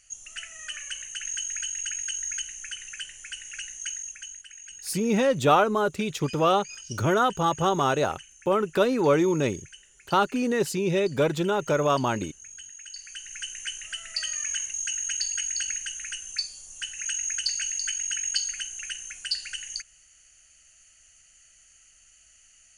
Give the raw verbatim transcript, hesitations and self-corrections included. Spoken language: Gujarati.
સિંહે જાળમાંથી છૂટવા, ઘણાં ફાંફા માર્યા, પણ કંઈ વળ્યું નહિ, થાકીને સિંહે ગર્જના કરવા માંડી.